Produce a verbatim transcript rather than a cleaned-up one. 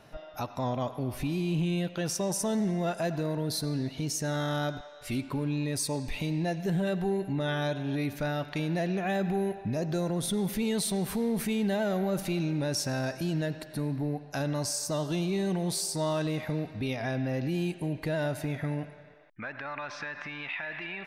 أقرأ فيه قصصا وأدرس الحساب. في كل صبح نذهب مع الرفاق نلعب، ندرس في صفوفنا وفي المساء نكتب. أنا الصغير الصالح بعملي أكافح. مدرستي حديث